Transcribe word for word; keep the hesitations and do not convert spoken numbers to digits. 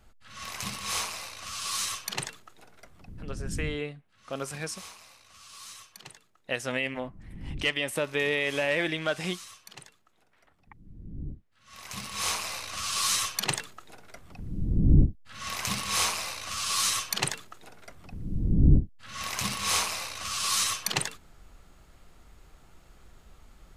No sé si conoces eso. Eso mismo. ¿Qué piensas de la Evelyn Matei?